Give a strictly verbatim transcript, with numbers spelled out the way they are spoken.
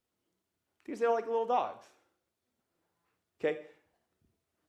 Because they're like little dogs. Okay?